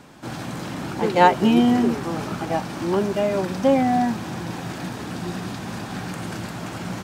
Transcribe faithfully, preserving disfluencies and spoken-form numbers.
I got in. I got one guy over there.